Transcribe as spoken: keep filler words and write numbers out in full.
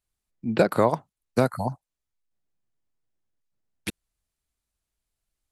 D'accord, d'accord.